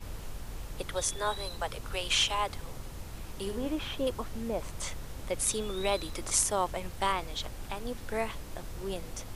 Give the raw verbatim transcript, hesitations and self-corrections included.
It was nothing but a gray shadow, a weary shape of mist that seemed ready to dissolve and vanish at any breath of wind